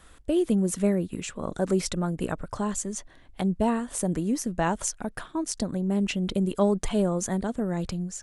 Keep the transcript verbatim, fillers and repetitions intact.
Bathing was very usual, at least among the upper classes, and baths and the use of baths are constantly mentioned in the old tales and other writings.